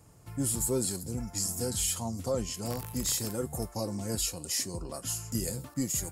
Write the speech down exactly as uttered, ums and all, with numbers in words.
Yusuf Özyıldırım bizde şantajla bir şeyler koparmaya çalışıyorlar diye birçok